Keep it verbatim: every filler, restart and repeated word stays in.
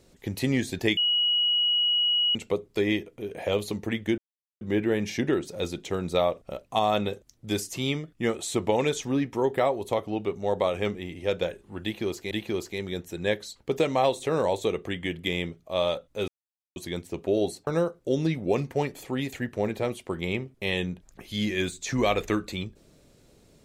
continues to take, but they have some pretty good mid-range shooters, as it turns out, uh, on this team. You know, Sabonis really broke out. We'll talk a little bit more about him. He had that ridiculous game, ridiculous game against the Knicks. But then Miles Turner also had a pretty good game uh, as against the Bulls. Turner, only one point three three-point attempts per game, and he is two out of thirteen.